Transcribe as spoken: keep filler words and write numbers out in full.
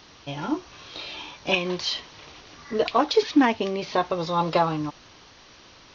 now. And I'm just making this up as I'm going on.